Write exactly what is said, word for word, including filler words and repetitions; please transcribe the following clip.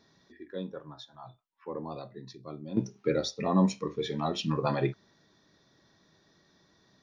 Científica internacional, formada principalment per astrònoms professionals nord-americans.